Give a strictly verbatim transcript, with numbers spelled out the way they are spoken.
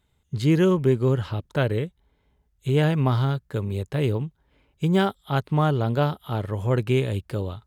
ᱡᱤᱨᱟᱹᱣ ᱵᱮᱜᱚᱨ ᱦᱟᱯᱛᱟᱨᱮ ᱮᱭᱟᱭ ᱢᱟᱦᱟ ᱠᱟᱹᱢᱤᱭ ᱛᱟᱭᱚᱢ ᱤᱧᱟᱹᱜ ᱟᱛᱢᱟ ᱞᱟᱸᱜᱟ ᱟᱨ ᱨᱚᱦᱚᱲ ᱜᱮ ᱟᱹᱭᱠᱟᱹᱣᱟ ᱾